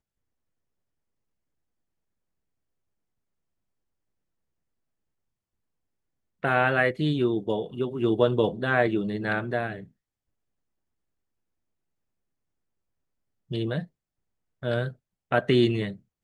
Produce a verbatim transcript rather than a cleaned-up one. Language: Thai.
ปลาอะไรที่อยู่บกอยู่อยู่บนบกได้อยู่ในน้ำได้มีไหมเออปลาตีนเนี่ย